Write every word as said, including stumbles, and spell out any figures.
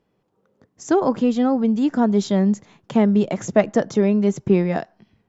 so occasional windy conditions can be expected during this period